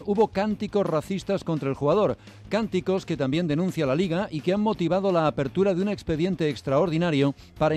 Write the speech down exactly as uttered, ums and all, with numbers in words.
Hubo cánticos racistas contra el jugador, cánticos que también denuncia la Liga y que han motivado la apertura de un expediente extraordinario para